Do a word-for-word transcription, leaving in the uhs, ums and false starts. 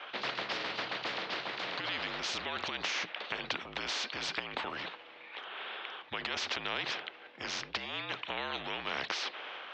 Good evening, this is Mark Lynch, and this is Inquiry. My guest tonight is Dean R. Lomax.